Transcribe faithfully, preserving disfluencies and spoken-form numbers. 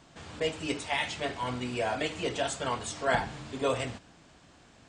make the attachment on the, uh, make the adjustment on the strap to go ahead and